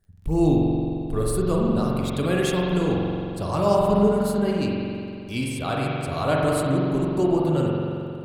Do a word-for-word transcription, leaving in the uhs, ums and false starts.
ఓ, ప్రస్తుతం నాకిష్టమైన షాప్లో చాలా ఆఫర్లు నడుస్తున్నాయి. ఈసారి చాలా డ్రెస్సులు కొనుక్కోబోతున్నాను.